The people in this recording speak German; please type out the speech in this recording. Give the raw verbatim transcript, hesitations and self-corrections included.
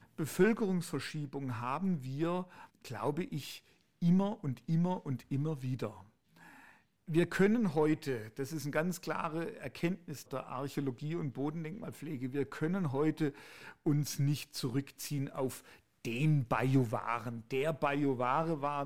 Bevölkerungsverschiebung haben wir, glaube ich, immer und immer und immer wieder. Wir können heute, das ist eine ganz klare Erkenntnis der Archäologie und Bodendenkmalpflege, wir können heute uns nicht zurückziehen auf den Bajuwaren. Der Bajuware war